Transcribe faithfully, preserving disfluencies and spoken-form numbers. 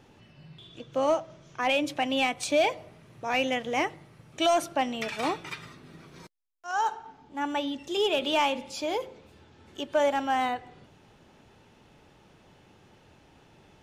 இப்போது அரேஞ்ச் பண்ணியாச்சு பாய்லரில். க்ளோஸ் பண்ணிடுறோம். இப்போது நம்ம இட்லி ரெடி ஆயிடுச்சு. இப்போ நம்ம